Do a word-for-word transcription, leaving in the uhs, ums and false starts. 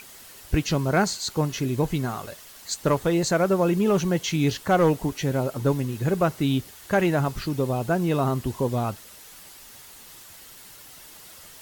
Pričom raz skončili vo finále. Z trofeje sa radovali Miloš Mečíř, Karol Kučera a Dominik Hrbatý, Karina Habšudová, Daniela Hantuchová,